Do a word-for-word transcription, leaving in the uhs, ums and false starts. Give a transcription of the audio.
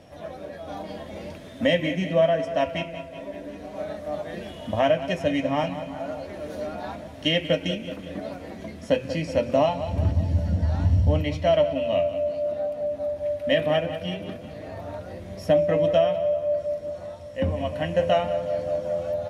मैं विधि द्वारा स्थापित भारत के संविधान के प्रति सच्ची श्रद्धा और निष्ठा रखूंगा। मैं भारत की संप्रभुता एवं अखंडता